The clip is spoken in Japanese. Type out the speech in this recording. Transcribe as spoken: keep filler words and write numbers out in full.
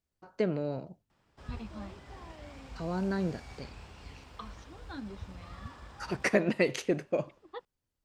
ってもはいはい。変わんないんだって。あ、そうなんですね。わかんないけど。